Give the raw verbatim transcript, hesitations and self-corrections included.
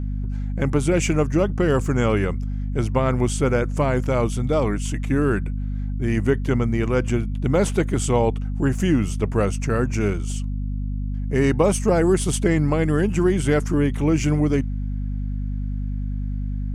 and possession of drug paraphernalia. His bond was set at five thousand dollars secured. The victim in the alleged domestic assault refused to press charges. A bus driver sustained minor injuries after a collision with a